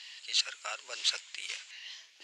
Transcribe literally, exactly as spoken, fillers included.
की सरकार बन सकती है।